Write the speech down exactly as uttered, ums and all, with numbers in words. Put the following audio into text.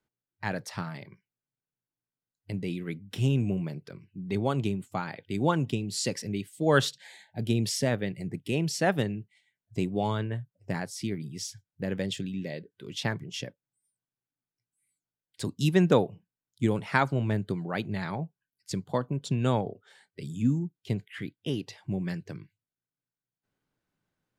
at a time. And they regained momentum. They won game five. They won game six. And they forced a game seven. And the game seven, they won that series that eventually led to a championship. So even though you don't have momentum right now, it's important to know that you can create momentum.